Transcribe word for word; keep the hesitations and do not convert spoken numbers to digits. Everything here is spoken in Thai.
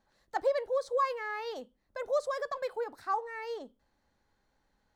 แต่พี่เป็นผู้ช่วยไงเป็นผู้ช่วยก็ต้องไปคุยกับเขาไง